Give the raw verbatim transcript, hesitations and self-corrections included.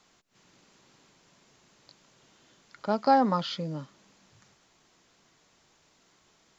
какая машина